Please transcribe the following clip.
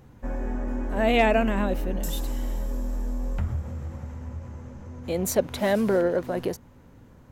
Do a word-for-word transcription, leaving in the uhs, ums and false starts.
I, I don't know how I finished. In September of, I guess,